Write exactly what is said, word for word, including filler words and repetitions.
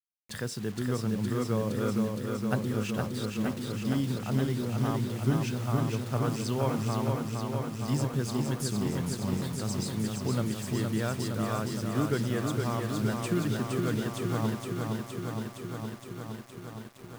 Interesse der Bürgerinnen und Bürger äh, an ihrer Stadt, Ideen, Anregungen haben, Wünsche haben, teilweise Sorgen haben, diese Person mitzunehmen. Und das ist für mich unheimlich viel wert, da diese Bürgernähe zu haben, diese natürliche Bürgernähe zu haben.